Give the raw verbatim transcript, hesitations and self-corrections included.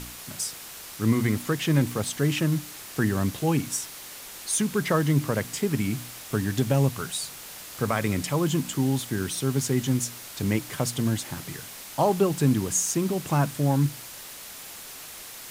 removing friction and frustration for your employees, supercharging productivity for your developers, providing intelligent tools for your service agents to make customers happier, all built into a single platform